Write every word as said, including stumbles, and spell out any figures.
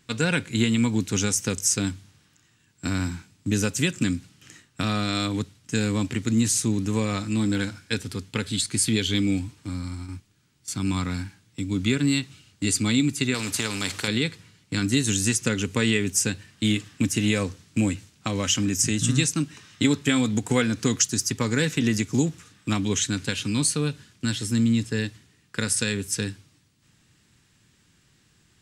подарок, я не могу тоже остаться э, безответным. Э, вот э, вам преподнесу два номера. Этот вот практически свежий ему э, Самара и губерния. Здесь мои материалы, материал моих коллег. Я надеюсь, уже здесь также появится и материал мой о вашем лицее чудесном. Mm-hmm. И вот прямо вот буквально только что из типографии «Леди Клуб», на обложке Наташа Носова, наша знаменитая красавица.